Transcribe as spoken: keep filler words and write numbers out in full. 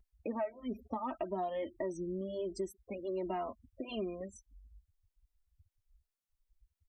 if I really thought about it as me just thinking about things,